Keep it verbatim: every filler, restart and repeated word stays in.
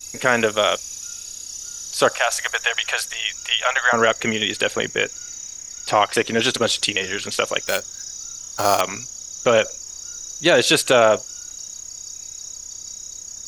kind of uh, sarcastic a bit there because the, the underground rap community is definitely a bit toxic. You know, just a bunch of teenagers and stuff like that. Um, but yeah, it's just uh,